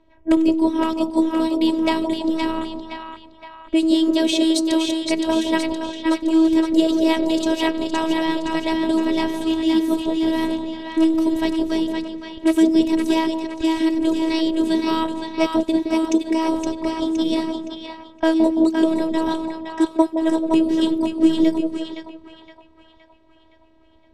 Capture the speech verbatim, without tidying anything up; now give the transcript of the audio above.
Luôn nghe cô ho nghe cô ho đêm đau đêm đau. Tuy nhiên giáo sư giáo sư cách bao rằng mặc dù thật dễ dàng để cho rằng bao rằng và đam luôn là phi lý vô rằng, nhưng không phải như vậy. Đối với người tham gia thì hành động này đối với họ là có tính năng trung cao và có ý nghĩa ở một mức độ nào đó, cực một là một biểu hiện của quy lực.